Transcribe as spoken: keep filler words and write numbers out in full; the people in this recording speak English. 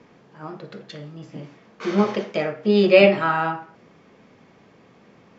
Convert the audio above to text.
I want to do Chinese eh chemotherapy then uh